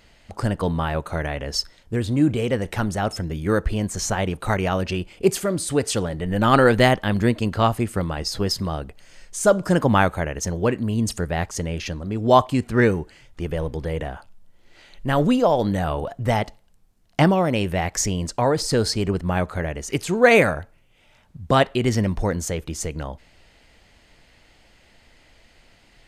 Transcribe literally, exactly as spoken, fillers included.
clinical myocarditis. There's new data that comes out from the European Society of Cardiology. It's from Switzerland, and in honor of that, I'm drinking coffee from my Swiss mug. Subclinical myocarditis and what it means for vaccination. Let me walk you through the available data. Now, we all know that mRNA vaccines are associated with myocarditis. It's rare, but it is an important safety signal.